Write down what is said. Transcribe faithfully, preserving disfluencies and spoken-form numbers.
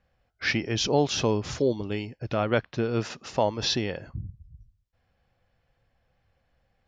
She is also formerly a director of Pharmacia.